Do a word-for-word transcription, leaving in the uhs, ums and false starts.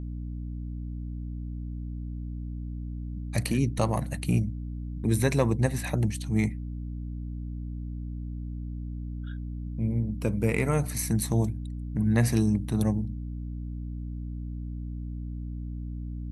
اكيد طبعا اكيد، وبالذات لو بتنافس حد مش طبيعي. مم، طب ايه رأيك في السنسول والناس اللي بتضربه؟